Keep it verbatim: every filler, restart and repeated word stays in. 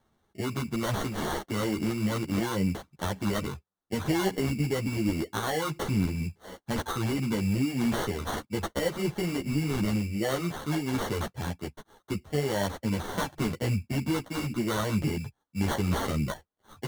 Isn't the message still in one ear and out the other? Well, here at A D W E, our team has created a new resource with everything that you need in one free resource packet to pull off an effective and biblically grounded Mission Sunday.